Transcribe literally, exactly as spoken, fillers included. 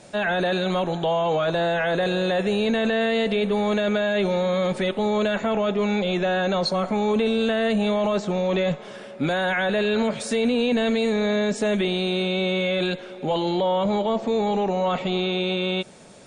على المرضى ولا على الذين لا يجدون ما ينفقون حرج إذا نصحوا لله ورسوله ما على المحسنين من سبيل والله غفور رحيم.